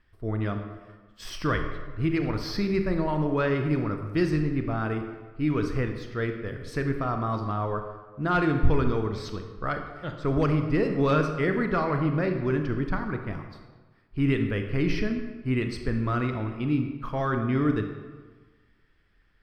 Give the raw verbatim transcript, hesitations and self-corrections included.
California straight. He didn't want to see anything along the way. He didn't want to visit anybody. He was headed straight there, seventy-five miles an hour, not even pulling over to sleep, right? So what he did was every dollar he made went into retirement accounts. He didn't vacation. He didn't spend money on any car newer than